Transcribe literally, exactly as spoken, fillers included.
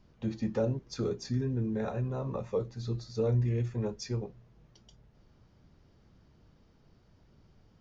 Durch die dann zu erzielenden Mehreinnahmen erfolgte sozusagen die Refinanzierung.